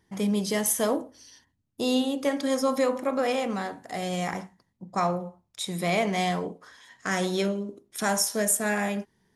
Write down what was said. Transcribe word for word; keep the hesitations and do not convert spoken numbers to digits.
intermediação e tento resolver o problema, é, a- o qual tiver, né? o- Aí eu faço essa